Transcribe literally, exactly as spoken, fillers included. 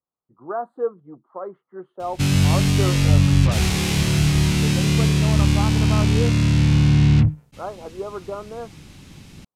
Aggressive, you priced yourself under everybody. Does anybody know what I'm talking about here? Right? Have you ever done this?